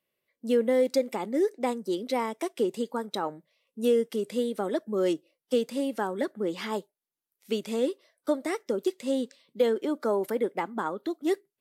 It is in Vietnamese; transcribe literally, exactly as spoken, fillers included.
Nhiều nơi trên cả nước đang diễn ra các kỳ thi quan trọng như kỳ thi vào lớp mười, kỳ thi vào lớp mười hai. Vì thế, công tác tổ chức thi đều yêu cầu phải được đảm bảo tốt nhất.